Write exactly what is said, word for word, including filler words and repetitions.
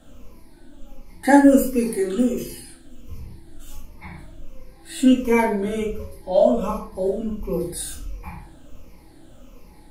Can you speak English? She can make all her own clothes.